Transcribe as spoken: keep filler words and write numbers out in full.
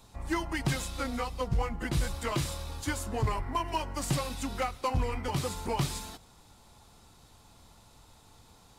You'll be just another one bit the dust. Just one of my mother's sons who got thrown under the bus.